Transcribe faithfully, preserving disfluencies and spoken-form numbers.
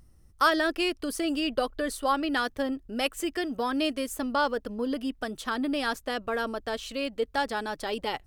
हालां के, तुसें गी डाक्टर स्वामीनाथन मैक्सिकन बौनें दे संभावत मुल्ल गी पन्छानने आस्तै बड़ा मता श्रेय दित्ता जाना चाहिदा ऐ।